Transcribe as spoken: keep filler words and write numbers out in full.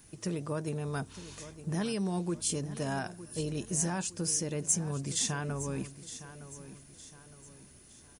pitali godinama da li je moguće da ili zašto se recimo Dišanovoj